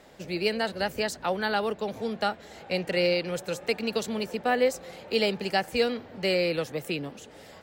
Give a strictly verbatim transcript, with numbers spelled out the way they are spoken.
Viviendas gracias a una labor conjunta entre nuestros técnicos municipales y la implicación de los vecinos.